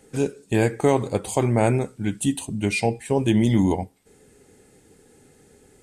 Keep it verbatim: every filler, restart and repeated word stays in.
et accorde à Trollman le titre de champion des mi-lourds.